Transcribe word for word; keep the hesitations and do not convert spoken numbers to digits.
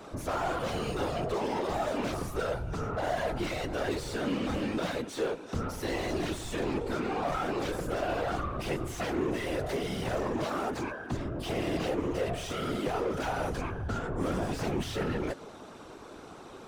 Sağından dolanızda Әгеді шыныңдайчы Сен үшін кім маңызды Кетсем де қиялмадым Келем деп шиялдадым Өзім шілмін